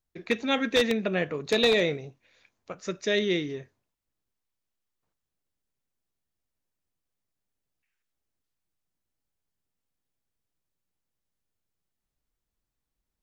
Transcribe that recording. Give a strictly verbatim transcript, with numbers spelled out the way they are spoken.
कितना भी तेज इंटरनेट हो चलेगा ही नहीं। पर सच्चाई यही है।